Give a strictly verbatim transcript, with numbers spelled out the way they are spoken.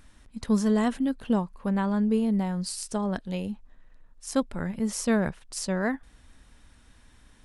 It was eleven o'clock when Allenby announced stolidly, "Supper is served, sir."